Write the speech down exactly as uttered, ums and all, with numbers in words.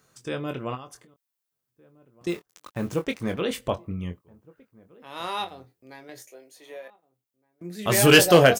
T M R dvanáct. Ty Entropik nebyly špatný, jako. A, nemyslím si, že... Musíš a Zure to hec.